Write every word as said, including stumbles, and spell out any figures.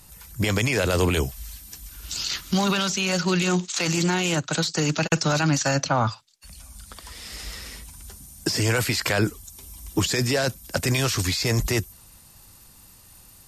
Bienvenida a la W. Muy buenos días, Julio. Feliz Navidad para usted y para toda la mesa de trabajo. Señora fiscal, usted ya ha tenido suficiente